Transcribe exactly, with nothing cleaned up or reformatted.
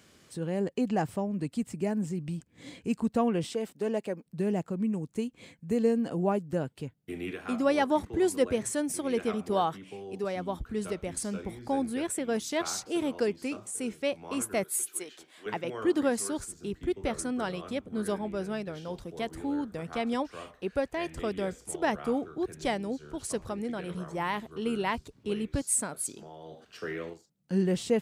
et de la faune de Kitigan-Zibi. Écoutons le chef de la, de la communauté, Dylan White Duck. Il doit y avoir plus de personnes sur le territoire. Il doit y avoir plus de personnes pour conduire ces recherches et récolter ces faits et statistiques. Avec plus de ressources et plus de personnes dans l'équipe, nous aurons besoin d'un autre quatre roues, d'un camion et peut-être d'un petit bateau ou de canot pour se promener dans les rivières, les lacs et les petits sentiers. Le chef